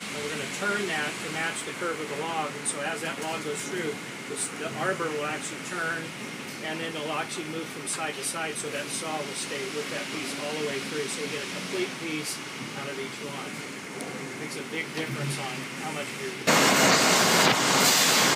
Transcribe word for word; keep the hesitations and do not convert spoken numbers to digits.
And we're going to turn that to match the curve of the log, and so as that log goes through, this, the arbor will actually turn, and then it'll actually move from side to side so that saw will stay with that piece all the way through, so we get a complete piece out of each one. It makes a big difference on how much you're